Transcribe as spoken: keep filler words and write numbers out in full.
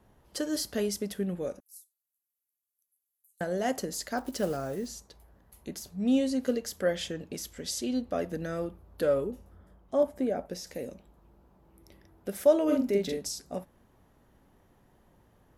to the space between words. A letter is capitalized, its musical expression is preceded by the note Do of the upper scale. The following digits of